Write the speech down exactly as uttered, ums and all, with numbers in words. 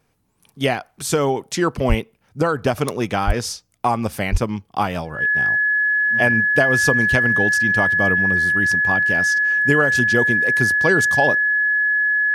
Yeah. So to your point, there are definitely guys on the Phantom I L right now. And that was something Kevin Goldstein talked about in one of his recent podcasts. They were actually joking because players call it